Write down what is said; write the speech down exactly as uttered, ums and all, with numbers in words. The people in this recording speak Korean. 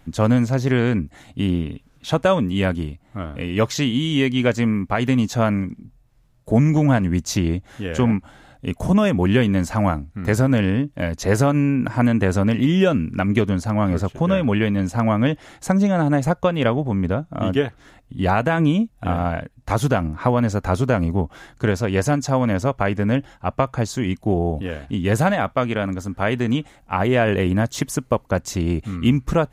저는 사실은 이 셧다운 이야기 네. 역시 이 얘기가 지금 바이든이 처한 곤궁한 위치 예. 좀 이 코너에 몰려 있는 상황, 음. 대선을 재선하는 대선을 일 년 남겨둔 상황에서 그렇지, 코너에 네. 몰려 있는 상황을 상징하는 하나의 사건이라고 봅니다. 이게 야당이 네. 아, 다수당 하원에서 다수당이고 그래서 예산 차원에서 바이든을 압박할 수 있고 예. 이 예산의 압박이라는 것은 바이든이 아이알에이나 칩스법 같이 음. 인프라